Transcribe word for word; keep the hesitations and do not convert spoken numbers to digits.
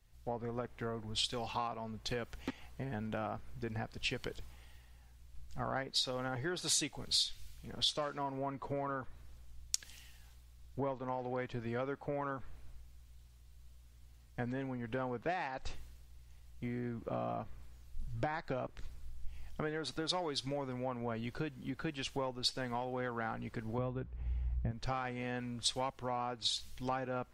while the electrode was still hot on the tip, and uh, didn't have to chip it. Alright, so now here's the sequence. You know, starting on one corner, welding all the way to the other corner, and then when you're done with that, you uh, back up. I mean, there's there's always more than one way. You could you could just weld this thing all the way around. You could weld it and tie in, swap rods, light up,